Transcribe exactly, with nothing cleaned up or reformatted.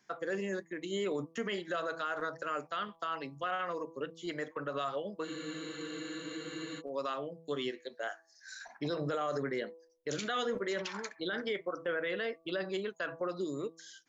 பிரதிநிதிகளுக்கிடையே ஒற்றுமை இல்லாத காரணத்தினால்தான் தான் இவ்வாறான ஒரு புரட்சியை மேற்கொண்டதாகவும் போவதாகவும் கூறியிருக்கின்றார். இது முதலாவது விடயம். இரண்டாவது விடயம், இலங்கையை பொறுத்தவரையில இலங்கையில் தற்பொழுது